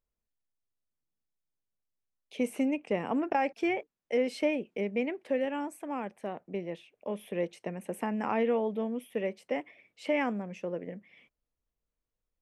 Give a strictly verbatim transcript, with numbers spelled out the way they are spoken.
Kesinlikle ama belki e, şey e, benim toleransım artabilir o süreçte. Mesela seninle ayrı olduğumuz süreçte şey anlamış olabilirim.